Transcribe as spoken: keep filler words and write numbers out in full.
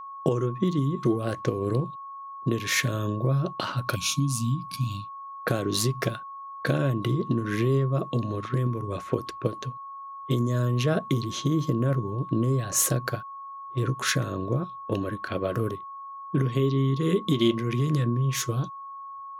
Orubiri rwa tooro nirushangwa aha kashozi ka Karuziga kandi nirureeba omu rurembo rwa Fort Portal. Enyanja eri haihi narwo n'eya Saka erikushangwa omuri Kabarore. Ruheriire eirindiro ry'enyamaishwa